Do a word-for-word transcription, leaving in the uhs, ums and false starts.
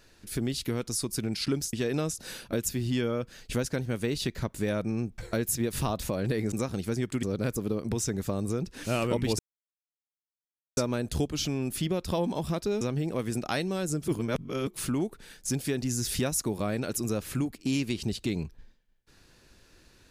Für mich gehört das so zu den schlimmsten. Ich erinnerst, als wir hier, ich weiß gar nicht mehr welche Cup werden, als wir Fahrt vor allen Dingen Sachen. Ich weiß nicht, ob du die als wir da im Bus hingefahren sind. Ja, aber ob ich da meinen tropischen Fiebertraum auch hatte, zusammenhing, aber wir sind einmal, sind wir im äh, Flug, sind wir in dieses Fiasko rein, als unser Flug ewig nicht ging.